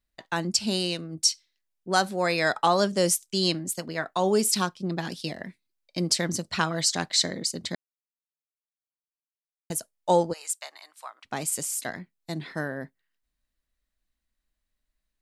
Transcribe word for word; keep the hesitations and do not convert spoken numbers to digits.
Untamed, Love Warrior, all of those themes that we are always talking about here in terms of power structures, in terms has always been informed by Sister and her